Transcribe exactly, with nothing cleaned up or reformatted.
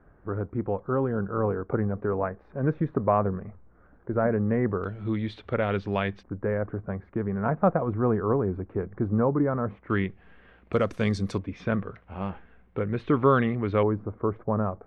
had people earlier and earlier putting up their lights. And this used to bother me, because I had a neighbor who used to put out his lights the day after Thanksgiving, and I thought that was really early as a kid, because nobody on our street put up things until December. Ah. But Mister Verney was always the first one up.